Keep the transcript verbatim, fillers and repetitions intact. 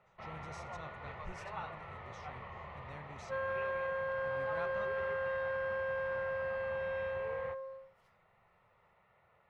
joins us to talk about his time in the industry and their new single. When we wrap up,